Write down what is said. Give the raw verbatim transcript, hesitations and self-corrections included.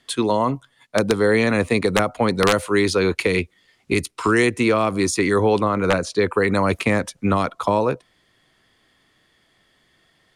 too long at the very end. I think at that point, the referee is like, okay, it's pretty obvious that you're holding on to that stick right now. I can't not call it.